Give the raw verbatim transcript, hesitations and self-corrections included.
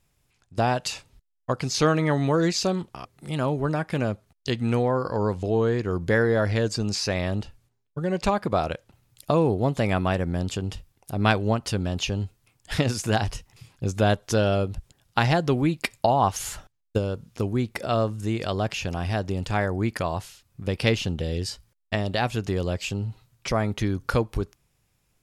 that are concerning and worrisome, you know, we're not going to ignore or avoid or bury our heads in the sand. We're going to talk about it. Oh, one thing I might have mentioned, I might want to mention, is that is that uh, I had the week off, the the week of the election. I had the entire week off, vacation days, and after the election, trying to cope with